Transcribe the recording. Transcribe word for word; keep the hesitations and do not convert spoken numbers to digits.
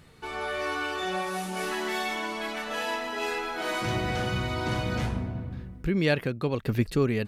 premierka gobolka victoria